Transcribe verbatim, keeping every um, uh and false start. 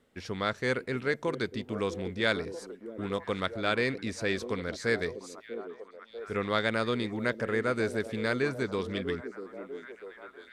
Schumacher el récord de títulos mundiales, uno con McLaren y seis con Mercedes. Pero no ha ganado ninguna carrera desde finales de dos mil veinte.